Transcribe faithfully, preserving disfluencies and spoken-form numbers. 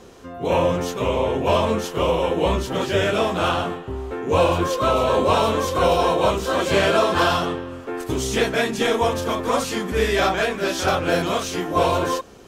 Łączko, łączko, łączko zielona, łączko, łączko, łączko zielona. Któż cię będzie, łączko, kosił, gdy ja będę szable nosił? Łączko.